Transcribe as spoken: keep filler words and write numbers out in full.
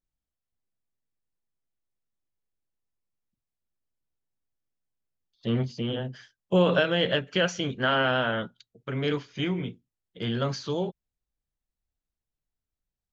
Sim, sim. É. Pô, é, me- é porque assim, na, o primeiro filme, ele lançou